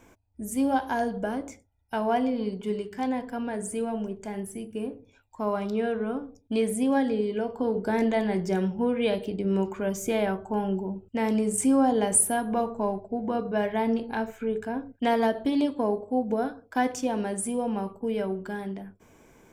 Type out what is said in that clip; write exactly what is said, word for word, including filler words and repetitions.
Ziwa Albert, awali lilijulikana kama Ziwa Mwitanzige kwa Wanyoro, ni ziwa lililoko Uganda na Jamhuri ya Kidemokrasia ya Kongo, na ni ziwa la saba kwa ukubwa barani Afrika na la pili kwa ukubwa kati ya maziwa makuu ya Uganda.